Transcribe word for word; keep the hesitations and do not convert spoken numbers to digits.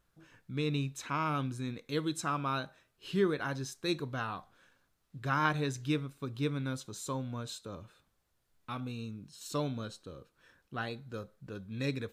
many times, and every time I hear it, I just think about God has given forgiven us for so much stuff. I mean, so much stuff. Like the, the negative